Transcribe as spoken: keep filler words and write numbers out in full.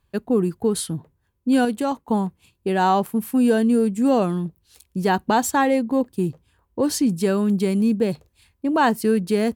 kòríkòsùn. Ní ọjọ́ kan, ìràwọ̀ funfun yọ ní ojú ọ̀run. Ìjàpá sáré gòkè, ó sì jẹ oúnjẹ níbẹ̀. Nígbà tí ó jẹ ẹ́